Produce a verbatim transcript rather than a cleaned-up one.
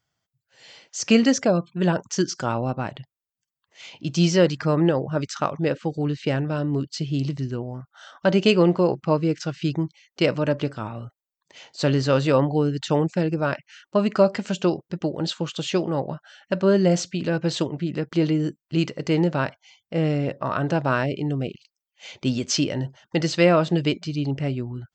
Skilte skal op ved lang tids gravearbejde. I disse og de kommende år har vi travlt med at få rullet fjernvarme ud til hele Hvidovre, og det kan ikke undgå at påvirke trafikken der, hvor der bliver gravet. Således også i området ved Tårnfalkevej, hvor vi godt kan forstå beboernes frustration over, at både lastbiler og personbiler bliver ledt af denne vej øh, og andre veje end normalt. Det er irriterende, men desværre også nødvendigt i en periode.